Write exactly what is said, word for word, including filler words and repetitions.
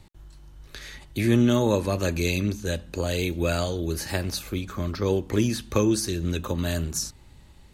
If you know of other games that play well with hands-free control, please post it in the comments.